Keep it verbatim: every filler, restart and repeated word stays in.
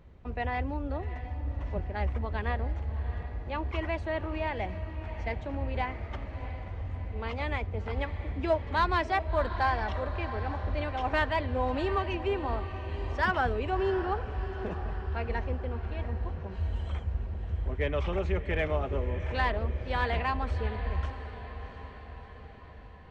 campeona del mundo, porque la del fútbol ganaron. Y aunque el beso de Rubiales se ha hecho muy viral, mañana este señor, yo, vamos a ser portada. ¿Por qué? Porque hemos tenido que volver a hacer lo mismo que hicimos sábado y domingo para que la gente nos quiera un poco. Porque nosotros sí os queremos a todos. Claro, y os alegramos siempre.